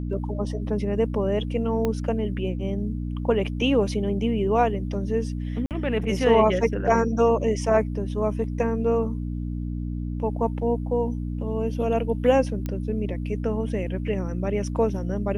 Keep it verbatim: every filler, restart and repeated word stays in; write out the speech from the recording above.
como situaciones de poder que no buscan el bien colectivo, sino individual. Entonces, un beneficio eso va de afectando, ellas, exacto, eso va afectando poco a poco todo eso a largo plazo. Entonces, mira que todo se ve reflejado en varias cosas, ¿no? En varios